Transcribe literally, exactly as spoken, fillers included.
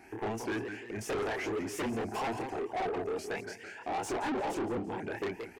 instead of actually seeing them contemplate all of those things. Uh, so I also wouldn't mind, I think,